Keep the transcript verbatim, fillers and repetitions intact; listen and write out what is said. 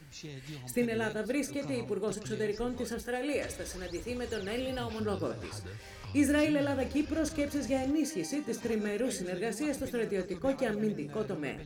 Στην Ελλάδα βρίσκεται η Υπουργός Εξωτερικών της Αυστραλίας. Θα συναντηθεί με τον Έλληνα ομολογό της. Ισραήλ, Ελλάδα, Κύπρο, σκέψεις για ενίσχυση της τριμερούς συνεργασίας στο στρατιωτικό και αμυντικό τομέα.